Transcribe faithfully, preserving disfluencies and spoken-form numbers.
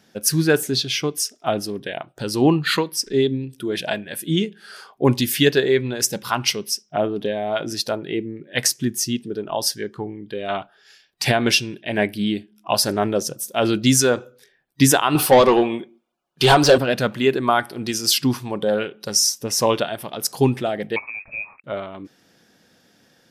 Der zusätzliche Schutz, also der Personenschutz eben durch einen F I. Und die vierte Ebene ist der Brandschutz, also der sich dann eben explizit mit den Auswirkungen der thermischen Energie auseinandersetzt. Also diese, diese Anforderungen, die haben sich einfach etabliert im Markt und dieses Stufenmodell, das, das sollte einfach als Grundlage der, ähm,